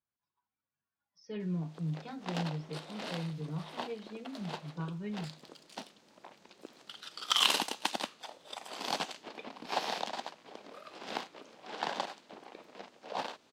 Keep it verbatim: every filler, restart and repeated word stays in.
Seulement une quinzaine de ces fontaines de l'Ancien Régime y sont parvenues.